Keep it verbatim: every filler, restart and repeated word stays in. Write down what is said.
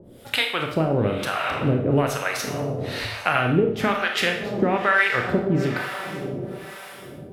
Cake with a flower on top, like lots of icing. Uh, milk chocolate chip, strawberry, or cookies and cream.